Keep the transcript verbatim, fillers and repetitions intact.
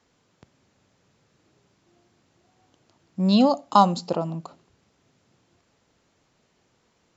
нил армстронг